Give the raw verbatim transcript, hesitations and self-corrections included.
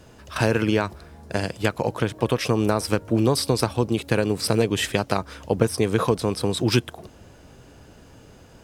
Herlia jako okres, potoczną nazwę północno-zachodnich terenów znanego świata, obecnie wychodzącą z użytku.